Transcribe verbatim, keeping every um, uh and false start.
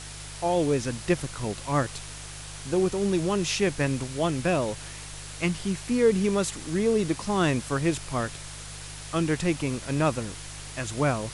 always a difficult art, though with only one ship and one bell, and he feared he must really decline for his part, undertaking another as well.